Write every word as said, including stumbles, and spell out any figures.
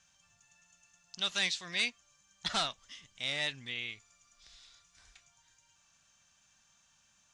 No thanks for me. Oh, and me.